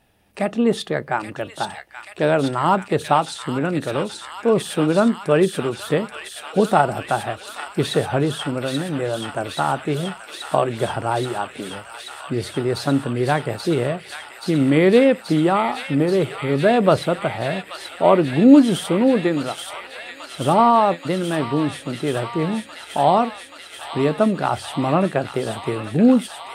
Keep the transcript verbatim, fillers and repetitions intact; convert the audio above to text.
Catalyst का काम करता है कि अगर नाद के साथ सुमिरन करो तो सुमिरन त्वरित रूप से होता रहता है। इससे हरि सुमिरन में निरंतरता आती है और गहराई आती है, जिसके लिए संत मीरा कहती है कि मेरे पिया मेरे हृदय बसत है और गूंज सुनूं दिन रात। रात दिन मैं गूंज सुनती रहती हूँ और प्रियतम का स्मरण करती रहती हूँ। गूंज